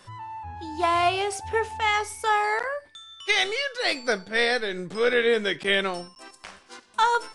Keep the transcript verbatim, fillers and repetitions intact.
Yes, Professor? Can you take the pet and put it in the kennel? Of